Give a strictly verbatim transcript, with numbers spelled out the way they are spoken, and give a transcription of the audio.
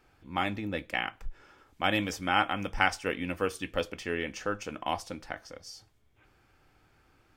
Minding the Gap. My name is Matt. I'm the pastor at University Presbyterian Church in Austin, Texas.